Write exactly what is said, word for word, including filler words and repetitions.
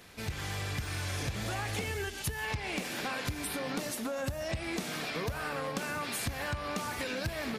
Back in the day, I used to misbehave, ride around town like a lemon.